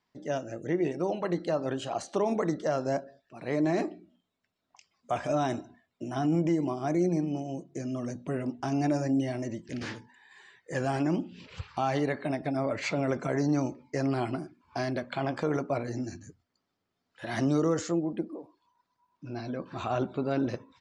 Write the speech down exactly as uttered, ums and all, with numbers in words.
പഠിക്കാതെ ഒരു വേദവും പഠിക്കാതെ ഒരു ശാസ്ത്രവും പഠിക്കാതെ പറയണേ ഭഗവാൻ നന്ദി മാറി നിന്നു എന്നുള്ള എപ്പോഴും അങ്ങനെ തന്നെയാണ് ഇരിക്കുന്നത്. ഏതാനും ആയിരക്കണക്കിന് വർഷങ്ങൾ കഴിഞ്ഞു എന്നാണ് അതിൻ്റെ കണക്കുകൾ പറയുന്നത്. അഞ്ഞൂറ് വർഷം കൂട്ടിക്കോ, എന്നാലും മഹാത്ഭുതമല്ലേ.